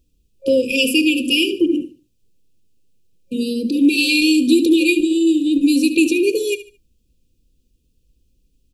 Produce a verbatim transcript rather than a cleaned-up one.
तो ऐसे करते हैं। अ, तो मैं जो तुम्हारे वो म्यूजिक टीचर नहीं थे,